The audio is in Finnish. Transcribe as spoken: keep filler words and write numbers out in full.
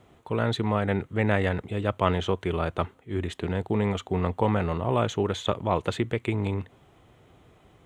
kun länsimaiden, Venäjän ja Japanin sotilaita Yhdistyneen kuningaskunnan komennon alaisuudessa valtasi Pekingin